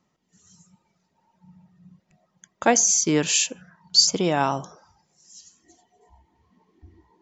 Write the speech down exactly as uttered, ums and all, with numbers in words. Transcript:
кассирши сериал